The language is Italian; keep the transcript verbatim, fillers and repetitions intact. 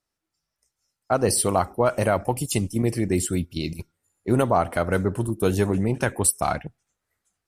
Adesso l'acqua era a pochi centimetri dai suoi piedi, e una barca avrebbe potuto agevolmente accostare.